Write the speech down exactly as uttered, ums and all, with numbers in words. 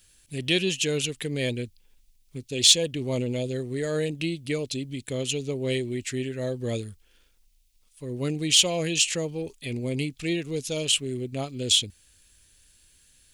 They did as Joseph commanded, but they said to one another, "We are indeed guilty because of the way we treated our brother. For when we saw his trouble and when he pleaded with us, we would not listen."